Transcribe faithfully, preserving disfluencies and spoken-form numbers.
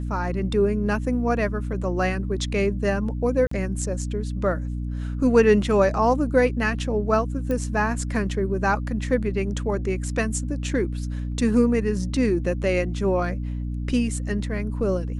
justified in doing nothing whatever for the land which gave them or their ancestors birth, who would enjoy all the great natural wealth of this vast country without contributing toward the expense of the troops to whom it is due that they enjoy peace and tranquility.